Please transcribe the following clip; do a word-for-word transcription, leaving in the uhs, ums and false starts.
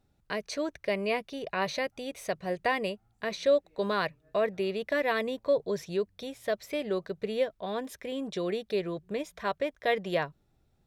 अछूत कन्या की आशातीत सफलता ने अशोक कुमार और देविका रानी को उस युग की सबसे लोकप्रिय ऑन स्क्रीन जोड़ी के रूप में स्थापित कर दिया।